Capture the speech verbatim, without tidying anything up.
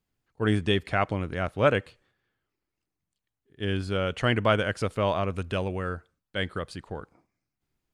according to Dave Kaplan at The Athletic, is uh, trying to buy the X F L out of the Delaware bankruptcy court.